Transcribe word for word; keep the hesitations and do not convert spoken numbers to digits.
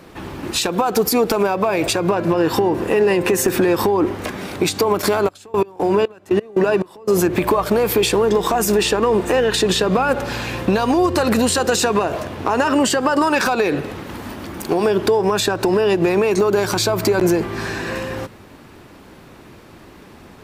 שבת הוציאו אותה מהבית, שבת ברחוב, אין להם כסף לאכול. אשתו מתחילה לחשוב, אומר לה, תראי, אולי בכל זאת זה פיקוח נפש, אומרת לו, חס ושלום, ערך של שבת, נמות על קדושת השבת. אנחנו שבת לא נחלל. הוא אומר, טוב, מה שאת אומרת באמת, לא יודע איך חשבתי על זה.